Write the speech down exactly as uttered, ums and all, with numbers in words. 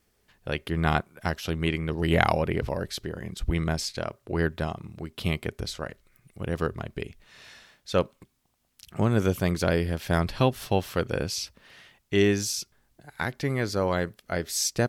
Like, you're not actually meeting the reality of our experience. We messed up. We're dumb. We can't get this right. Whatever it might be. So one of the things I have found helpful for this is acting as though I've, I've stepped